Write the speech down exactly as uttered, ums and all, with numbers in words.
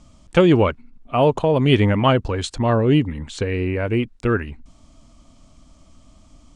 Tell you what, I'll call a meeting at my place tomorrow evening, say at eight thirty.